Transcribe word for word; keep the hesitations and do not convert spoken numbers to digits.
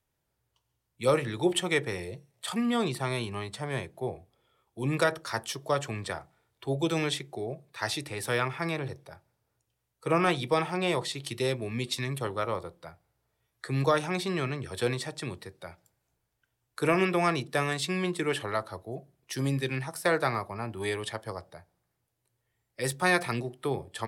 열일곱 척의 배에 천 명 이상의 인원이 참여했고 온갖 가축과 종자, 도구 등을 싣고 다시 대서양 항해를 했다. 그러나 이번 항해 역시 기대에 못 미치는 결과를 얻었다. 금과 향신료는 여전히 찾지 못했다. 그러는 동안 이 땅은 식민지로 전락하고 주민들은 학살당하거나 노예로 잡혀갔다. 에스파냐 당국도